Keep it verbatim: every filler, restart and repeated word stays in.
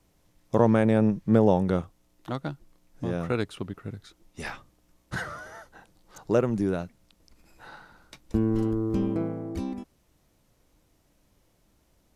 Romanian milonga. Okay. Well, yeah. Critics will be critics. Yeah. Let them do that.